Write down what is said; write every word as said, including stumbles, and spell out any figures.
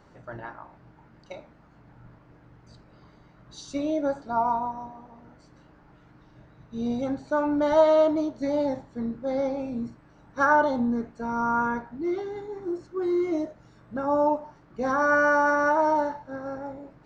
for now. Okay? She was lost in so many different ways, out in the darkness with no guide.